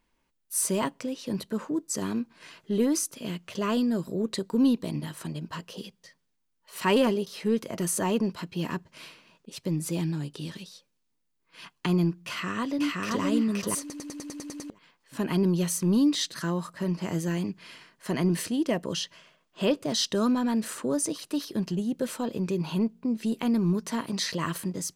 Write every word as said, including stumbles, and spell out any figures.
Zärtlich und behutsam löst er kleine rote Gummibänder von dem Paket. Feierlich hüllt er das Seidenpapier ab. Ich bin sehr neugierig. Einen kahlen, kahlen kleinen Zweig. Von einem Jasminstrauch könnte er sein, von einem Fliederbusch, hält der Stürmermann vorsichtig und liebevoll in den Händen wie eine Mutter ein schlafendes